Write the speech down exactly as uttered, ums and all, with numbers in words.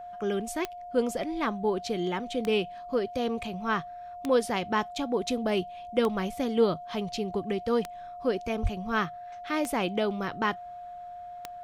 lớn sách hướng dẫn làm bộ triển lãm chuyên đề Hội Tem Khánh Hòa, một giải bạc cho bộ trưng bày Đầu máy xe lửa Hành trình cuộc đời tôi, Hội Tem Khánh Hòa, hai giải đầu mạ bạc